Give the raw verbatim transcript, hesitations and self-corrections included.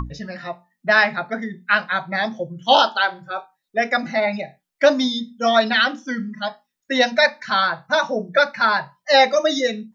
ใช่ไหมครับได้ครับก็คืออ่างอาบน้ำผมท่อตันครับและกำแพงเนี่ยก็มีรอยน้ำซึมครับเตียงก็ขาดผ้าห่มก็ขาดแอร์ก็ไม่เย็น